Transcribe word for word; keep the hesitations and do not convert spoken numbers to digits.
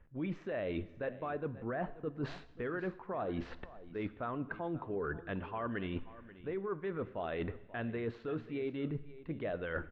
We say that by the breath of the Spirit of Christ, they found concord and harmony. They were vivified, and they associated together.